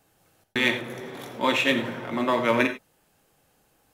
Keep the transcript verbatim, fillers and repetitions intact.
очень много времени.